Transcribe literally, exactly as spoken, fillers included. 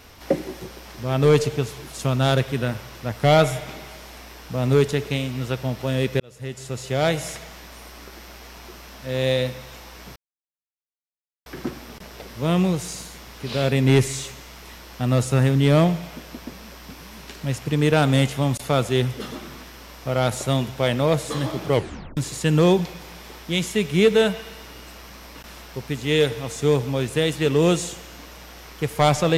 Boa noite aqui aos funcionários aqui da, da casa. Boa noite a quem nos acompanha aí pelas redes sociais. É, vamos dar início à nossa reunião, mas primeiramente vamos fazer a oração do Pai Nosso, né, que o próprio nos ensinou, e em seguida vou pedir ao senhor Moisés Veloso que faça a leitura